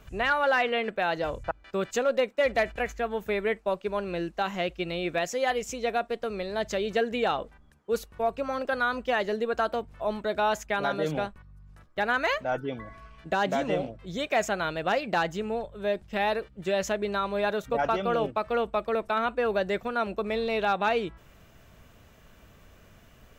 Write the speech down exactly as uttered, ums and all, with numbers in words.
नया वाला आइलैंड पे आ जाओ। तो चलो देखते हैं डेट्रेक्स का वो फेवरेट पॉकीमॉन मिलता है कि नहीं। वैसे यार इसी जगह पे तो मिलना चाहिए, जल्दी आओ। उस पॉकीमॉन का नाम क्या है जल्दी बता तो ओम प्रकाश, क्या नाम है उसका? क्या नाम है? डाजिमो। डाजिमो, ये कैसा नाम है भाई डाजिमो? खैर जो ऐसा भी नाम हो यार उसको पकड़ो पकड़ो पकड़ो। कहाँ पे होगा देखो ना, हमको मिल नहीं रहा भाई।